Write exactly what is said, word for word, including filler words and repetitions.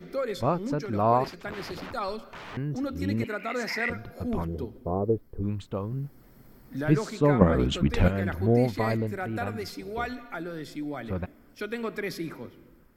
But at last, upon his father's tombstone, his sorrows returned more violently than before. So that